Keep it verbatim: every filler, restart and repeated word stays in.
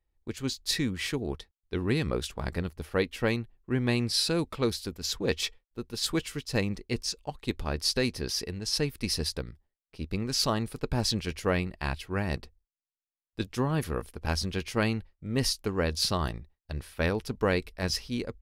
which was too short. The rearmost wagon of the freight train remained so close to the switch that the switch retained its occupied status in the safety system, keeping the sign for the passenger train at red. The driver of the passenger train missed the red sign and failed to brake as he